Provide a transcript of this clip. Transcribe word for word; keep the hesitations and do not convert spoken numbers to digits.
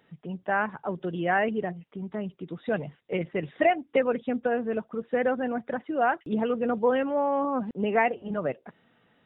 distintas autoridades y las distintas instituciones. Es el frente, por ejemplo, desde los cruceros de nuestra ciudad, y es algo que no podemos negar y no ver.